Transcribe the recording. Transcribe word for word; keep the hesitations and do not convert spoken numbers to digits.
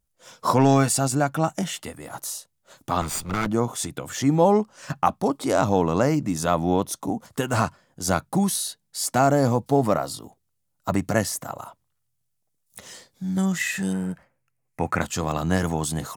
Chloe sa zľakla ešte viac. Pán Smraďoch si to všimol a potiahol lejdy za vôcku, teda za kus starého povrazu, aby prestala. Nož, pokračovala nervózne